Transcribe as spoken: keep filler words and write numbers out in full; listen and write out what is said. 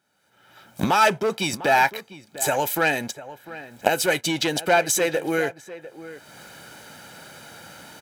MyBookie's back. Tell a friend. That's right, D Js. Proud to say that we're